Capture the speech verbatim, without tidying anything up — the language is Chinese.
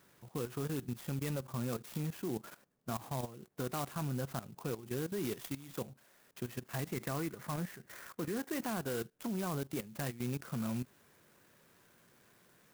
或者说是你身边的朋友倾诉，然后得到他们的反馈，我觉得这也是一种就是排解焦虑的方式。我觉得最大的重要的点在于你可能